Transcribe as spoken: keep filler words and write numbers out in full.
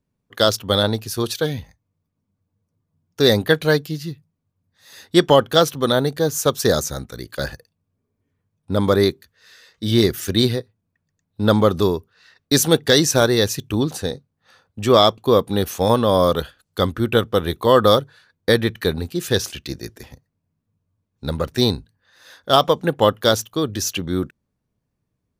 Podcast بنانے کی سوچ رہے ہیں تو اینکر ٹرائی کیجیے۔ یہ پوڈکاسٹ بنانے کا سب سے آسان طریقہ ہے۔ نمبر ایک، یہ فری ہے۔ نمبر دو، اس میں کئی سارے ایسے ٹولز ہیں جو آپ کو اپنے فون اور کمپیوٹر پر ریکارڈ اور ایڈٹ کرنے کی فیسلٹی دیتے ہیں۔ نمبر تین، آپ اپنے پوڈ کاسٹ کو ڈسٹریبیوٹ